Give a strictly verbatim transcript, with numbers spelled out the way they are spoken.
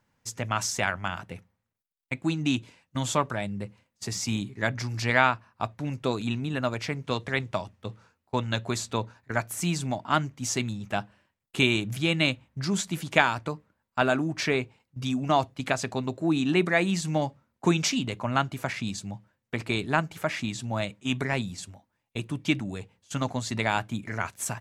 queste masse armate. E quindi non sorprende se si raggiungerà appunto il millenovecentotrentotto con questo razzismo antisemita che viene giustificato alla luce di un'ottica secondo cui l'ebraismo coincide con l'antifascismo, perché l'antifascismo è ebraismo e tutti e due sono considerati razza